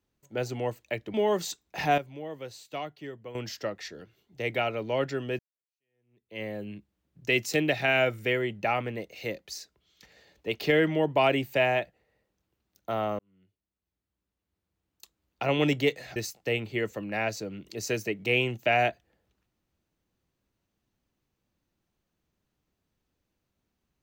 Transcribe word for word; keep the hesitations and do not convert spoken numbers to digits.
mesomorph, ectomorphs have more of a stockier bone structure. They got a larger midsection and they tend to have very dominant hips. They carry more body fat. Um, I don't want to get this thing here from NASA. It says that gain fat.